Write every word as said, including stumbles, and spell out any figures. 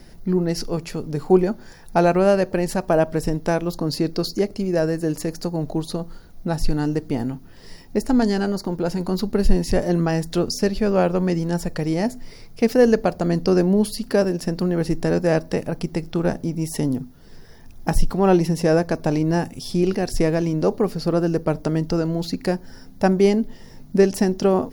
lunes ocho de julio, a la rueda de prensa para presentar los conciertos y actividades del sexto concurso nacional de piano. Esta mañana nos complacen con su presencia el maestro Sergio Eduardo Medina Zacarías, jefe del Departamento de Música del Centro Universitario de Arte, Arquitectura y Diseño, así como la licenciada Catalina Gil García Galindo, profesora del Departamento de Música, también del Centro